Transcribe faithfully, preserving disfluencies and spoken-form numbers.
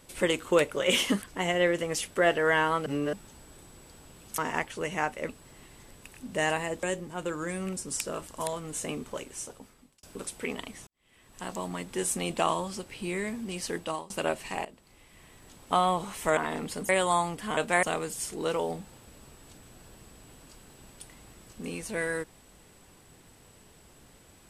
pretty quickly. I had everything spread around, and I actually have every that I had spread in other rooms and stuff all in the same place, so it looks pretty nice. I have all my Disney dolls up here. These are dolls that I've had oh for time since a very long time, since I was little. These are